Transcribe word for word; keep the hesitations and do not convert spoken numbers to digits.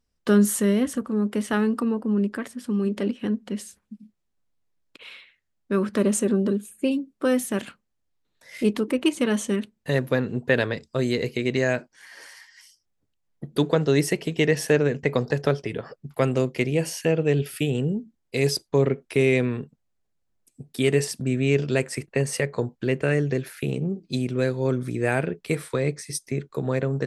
Entonces, eso, como que saben cómo comunicarse, son muy inteligentes. Me gustaría ser un delfín, puede ser. ¿Y tú qué quisieras ser? Eh, bueno, espérame. Oye, es que quería. Tú cuando dices que quieres ser, del- te contesto al tiro. Cuando querías ser delfín es porque mm, quieres vivir la existencia completa del delfín y luego olvidar qué fue existir como era un